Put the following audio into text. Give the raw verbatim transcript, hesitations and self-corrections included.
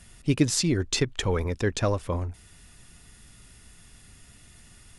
He could see her tiptoeing at their telephone.